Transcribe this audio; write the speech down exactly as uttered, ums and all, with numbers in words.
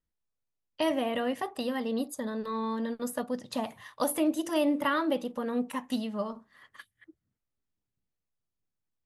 È vero, infatti io all'inizio non ho, non ho saputo, cioè ho sentito entrambe, tipo non capivo.